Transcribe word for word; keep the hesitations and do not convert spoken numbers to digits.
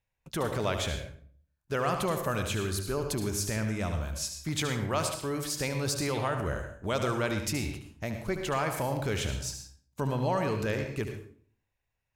Outdoor Collection. Their outdoor furniture is built to withstand the elements, featuring rust-proof stainless steel hardware, weather-ready teak, and quick-dry foam cushions. For Memorial Day, get